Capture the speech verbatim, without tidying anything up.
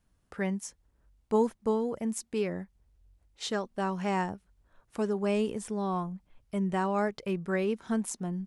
Prince, both bow and spear shalt thou have, for the way is long, and thou art a brave huntsman.